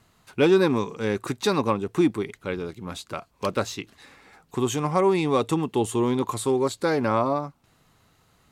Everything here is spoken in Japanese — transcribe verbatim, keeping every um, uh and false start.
ラジオネーム、えー、くっちゃんの彼女ぷいぷいからいただきました。私、今年のハロウィンはトムとお揃いの仮装がしたいな。